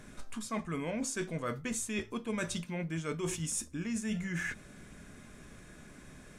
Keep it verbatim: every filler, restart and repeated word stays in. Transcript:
Tout simplement, c'est qu'on va baisser automatiquement déjà d'office les aigus